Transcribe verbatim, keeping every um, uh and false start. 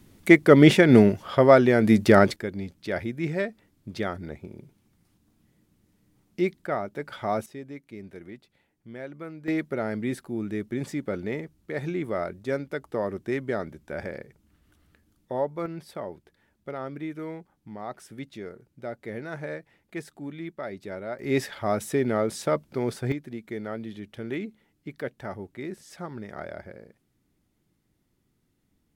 ਕਿ ਕਮਿਸ਼ਨ ਨੂੰ ਹਵਾਲਿਆਂ ਦੀ ਜਾਂਚ ਕਰਨੀ ਚਾਹੀਦੀ ਹੈ ਜਾਂ ਨਹੀਂ। ਇੱਕ ਘਾਤਕ ਹਾਦਸੇ ਦੇ ਕੇਂਦਰ ਵਿੱਚ ਮੈਲਬਰਨ ਦੇ ਪ੍ਰਾਇਮਰੀ ਸਕੂਲ ਦੇ ਪ੍ਰਿੰਸੀਪਲ ਨੇ ਪਹਿਲੀ ਵਾਰ ਜਨਤਕ ਤੌਰ ਉੱਤੇ ਬਿਆਨ ਦਿੱਤਾ ਹੈ। ਔਬਰਨ ਸਾਊਥ ਪ੍ਰਾਇਮਰੀ ਤੋਂ ਮਾਰਕਸ ਵਿਚਰ ਦਾ ਕਹਿਣਾ ਹੈ ਕਿ ਸਕੂਲੀ ਭਾਈਚਾਰਾ ਇਸ ਹਾਦਸੇ ਨਾਲ ਸਭ ਤੋਂ ਸਹੀ ਤਰੀਕੇ ਨਾਲ ਨਜਿੱਠਣ ਲਈ ਇਕੱਠਾ ਹੋ ਕੇ ਸਾਹਮਣੇ ਆਇਆ ਹੈ।